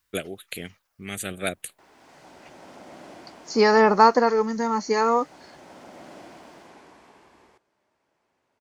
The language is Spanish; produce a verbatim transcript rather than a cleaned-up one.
La busqué más al rato. Si yo de verdad te la recomiendo demasiado.